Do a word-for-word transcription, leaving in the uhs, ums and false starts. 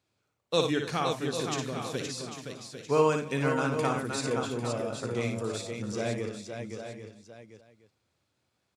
of your conference that you're going to face. Well, in, in our non-conference schedule, uh, our game versus Gonzaga.